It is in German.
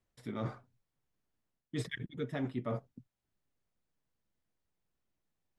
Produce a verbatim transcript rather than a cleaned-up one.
immer. Bist du ein guter Timekeeper?